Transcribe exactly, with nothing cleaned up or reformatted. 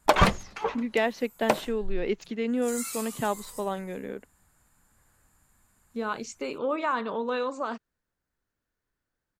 Çünkü gerçekten şey oluyor. Etkileniyorum, sonra kabus falan görüyorum. Ya işte o, yani olay o zaten.